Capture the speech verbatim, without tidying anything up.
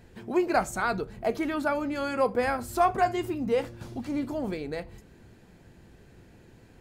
O engraçado é que ele usa a União Europeia só pra defender o que lhe convém, né?